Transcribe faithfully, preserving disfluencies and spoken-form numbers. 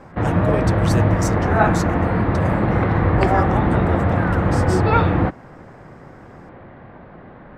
I'm going to present these interviews in their entirety over a number of podcasts.